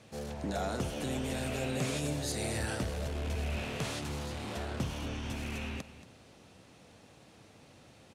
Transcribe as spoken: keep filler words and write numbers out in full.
Nothing ever leaves here.